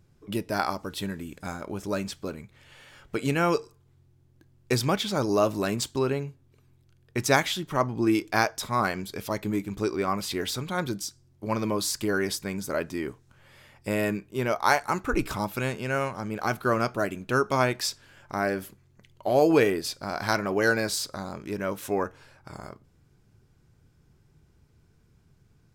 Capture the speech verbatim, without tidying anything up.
get that opportunity uh, with lane splitting. But you know, as much as I love lane splitting, it's actually probably at times, if I can be completely honest here, sometimes it's one of the most scariest things that I do. And, you know, I, I'm pretty confident, you know, I mean, I've grown up riding dirt bikes. I've always uh, had an awareness, uh, you know, for uh,